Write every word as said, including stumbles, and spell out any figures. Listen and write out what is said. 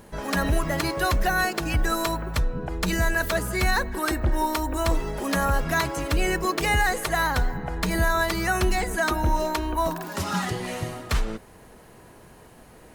Kuna muda nitoka kidogo, ila nafasi yako ipugo. Kuna wakati nilikukela saa, ila waliongeza uongo.